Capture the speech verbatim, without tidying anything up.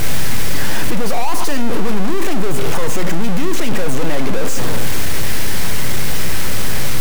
Because often when we think of perfect, we do think of the negative.